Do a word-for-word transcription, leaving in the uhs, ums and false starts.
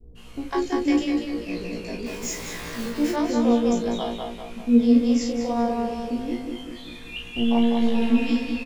After taking the topics, we found stories about the Miss Warren and